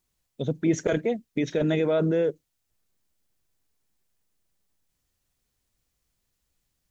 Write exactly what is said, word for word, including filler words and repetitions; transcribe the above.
उसे पीस करके, पीस करने के बाद